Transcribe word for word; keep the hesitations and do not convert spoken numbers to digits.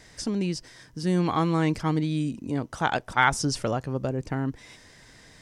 Some of these Zoom online comedy, you know, cl- classes, for lack of a better term,